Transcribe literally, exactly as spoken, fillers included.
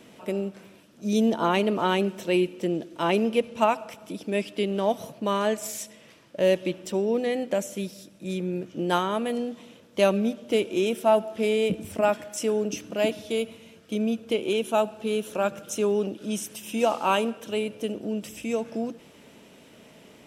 in einem Eintreten eingepackt. Ich möchte nochmals äh, betonen, dass ich im Namen der Mitte-E V P-Fraktion spreche. Die Mitte-E V P-Fraktion ist für Eintreten und für gut.